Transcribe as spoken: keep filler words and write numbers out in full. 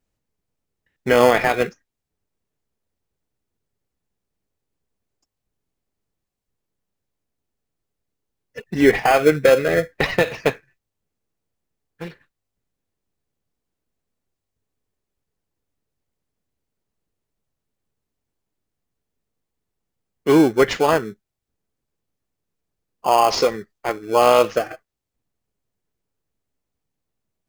No, I haven't. You haven't been there? Ooh, which one? Awesome. I love that.